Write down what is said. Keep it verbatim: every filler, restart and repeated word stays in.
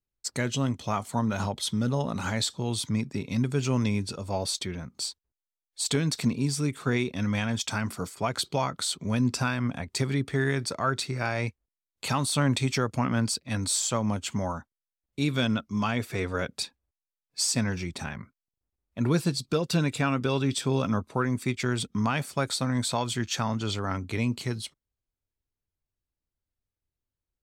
scheduling platform that helps middle and high schools meet the individual needs of all students. Students can easily create and manage time for flex blocks, win time, activity periods, R T I, counselor and teacher appointments, and so much more. Even my favorite, Synergy Time. And with its built-in accountability tool and reporting features, MyFlexLearning solves your challenges around getting kids